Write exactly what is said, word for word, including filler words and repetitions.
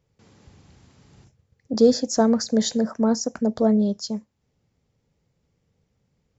десять самых смешных масок на планете